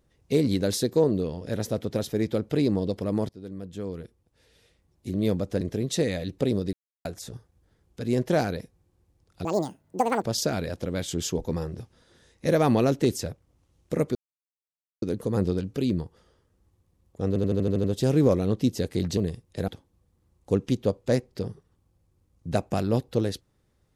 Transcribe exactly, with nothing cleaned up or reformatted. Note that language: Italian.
Egli dal secondo era stato trasferito al primo dopo la morte del maggiore. Il mio battaglio in trincea, il primo di Alzo, per rientrare alla linea. Dovevamo passare attraverso il suo comando. Eravamo all'altezza proprio del comando del primo, quando ci arrivò la notizia che il giovane era colpito a petto da pallottole